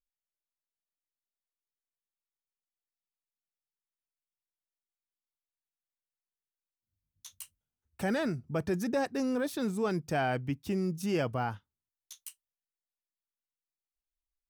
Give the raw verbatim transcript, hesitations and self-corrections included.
Canan ba ta ji daɗin rashin zuwanta bikin jiya ba.